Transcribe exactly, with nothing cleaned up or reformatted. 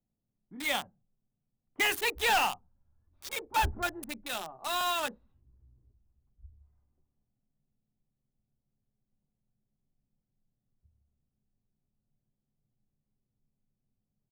유리안 개새끼야! 씨발 브라질 새끼야! 아!